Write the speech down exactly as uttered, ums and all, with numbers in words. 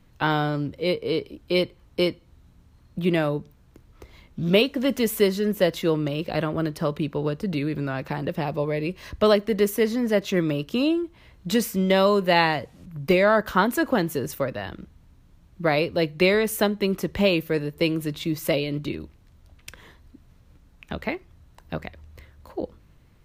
Um, it, it, it, it, you know, make the decisions that you'll make. I don't want to tell people what to do, even though I kind of have already, but like the decisions that you're making, just know that there are consequences for them, right? Like there is something to pay for the things that you say and do. Okay. Okay. Cool.